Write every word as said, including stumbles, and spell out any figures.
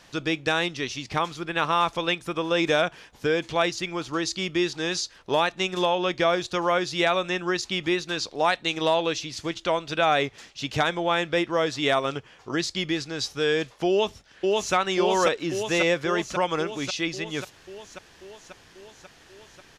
The big danger. She comes within a half a length of the leader. Third placing was Risky Business. Lightning Lola goes to Rosie Allen, then Risky Business. Lightning Lola, she switched on today. She came away and beat Rosie Allen. Risky Business third. Fourth, fourth Sunny Aura is there, very prominent. She's in your...